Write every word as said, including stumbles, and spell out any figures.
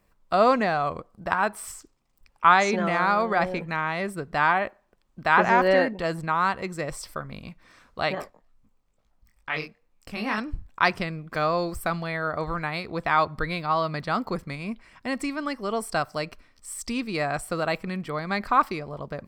Oh no, that's I no. now recognize that that that after it? does not exist for me. Like no. I can I can go somewhere overnight without bringing all of my junk with me, and it's even like little stuff like stevia so that I can enjoy my coffee a little bit